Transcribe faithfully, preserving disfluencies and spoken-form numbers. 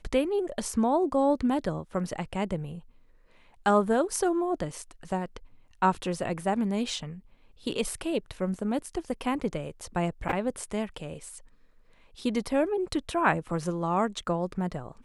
obtaining a small gold medal from the Academy, although so modest that, after the examination, he escaped from the midst of the candidates by a private staircase. He determined to try for the large gold medal.